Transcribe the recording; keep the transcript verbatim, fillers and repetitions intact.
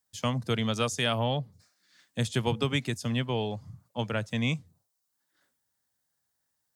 ktorý ma zasiahol ešte v období, keď som nebol obratený.